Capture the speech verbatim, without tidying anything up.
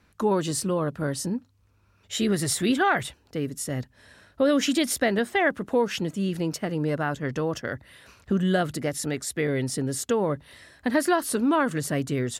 gorgeous Laura person. She was a sweetheart, David said, although she did spend a fair proportion of the evening telling me about her daughter, who'd love to get some experience in the store and has lots of marvellous ideas